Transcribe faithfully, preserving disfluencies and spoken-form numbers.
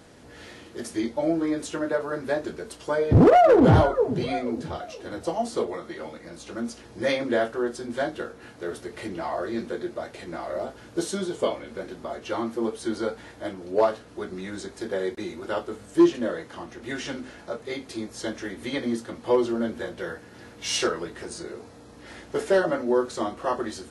It's the only instrument ever invented that's played without being touched. And it's also one of the only instruments named after its inventor. There's the Kinari, invented by Kinara, the sousaphone, invented by John Philip Sousa, and what would music today be without the visionary contribution of eighteenth century Viennese composer and inventor Shirley Kazoo. The theremin works on properties of